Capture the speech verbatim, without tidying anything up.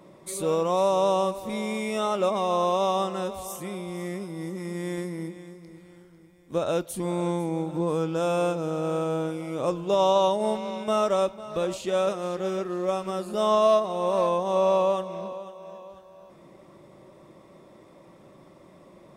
صرافي على نفسي وأتوب إليه. اللهم رب شهر رمضان